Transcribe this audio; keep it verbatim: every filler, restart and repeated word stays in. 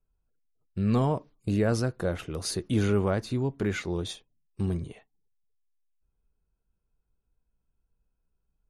Но я закашлялся, и жевать его пришлось мне.